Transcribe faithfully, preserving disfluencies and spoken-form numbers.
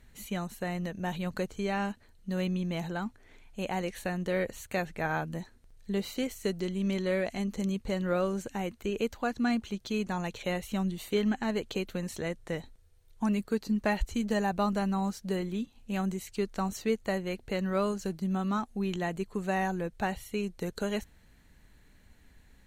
s'y en scènent Marion Cotillard, Noémie Merlan et Alexander Skarsgård. Le fils de Lee Miller, Anthony Penrose, a été étroitement impliqué dans la création du film avec Kate Winslet. On écoute une partie de la bande-annonce de Lee et on discute ensuite avec Penrose du moment où il a découvert le passé de correspondance.